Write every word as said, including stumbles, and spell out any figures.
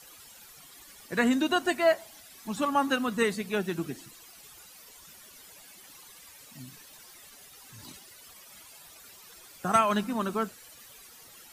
এটা হিন্দুদের থেকে মুসলমানদের মধ্যে এসে কি হচ্ছে, ঢুকেছে। তারা অনেকেই মনে করে